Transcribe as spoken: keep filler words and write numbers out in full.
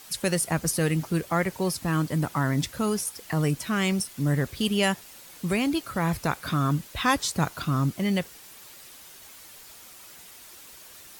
for this episode include articles found in the Orange Coast, L A Times, Murderpedia, randy craft dot com, patch dot com, and an